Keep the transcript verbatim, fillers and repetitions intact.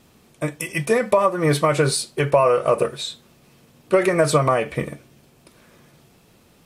It didn't bother me as much as it bothered others. But again, that's not my opinion.